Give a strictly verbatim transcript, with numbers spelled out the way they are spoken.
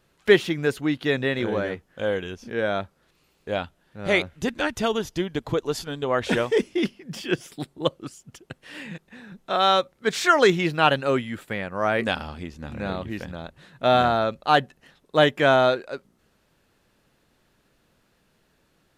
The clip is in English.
fishing this weekend anyway. There, there it is. Yeah. Yeah. Uh, hey, didn't I tell this dude to quit listening to our show? He just loves to. Uh, but surely he's not an O U fan, right? No, he's not. No, an O U he's fan. not. Uh, no. I like. Uh,